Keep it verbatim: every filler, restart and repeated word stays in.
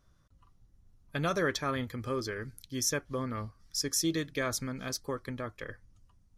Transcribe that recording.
Another Italian composer, Giuseppe Bonno, succeeded Gassmann as court conductor.